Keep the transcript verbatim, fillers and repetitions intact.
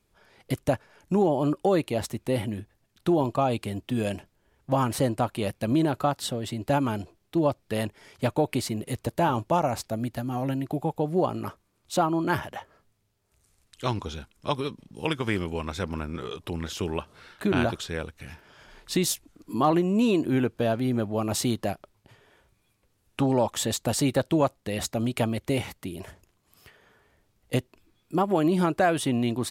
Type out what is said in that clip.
Että nuo on oikeasti tehnyt tuon kaiken työn vaan sen takia, että minä katsoisin tämän tuotteen ja kokisin, että tämä on parasta, mitä mä olen niin kuin koko vuonna saanut nähdä. Onko se? Onko, oliko viime vuonna semmoinen tunne sulla Kyllä. äänityksen jälkeen? Siis mä olin niin ylpeä viime vuonna siitä tuloksesta, siitä tuotteesta, mikä me tehtiin. Et mä voin ihan täysin niin kuin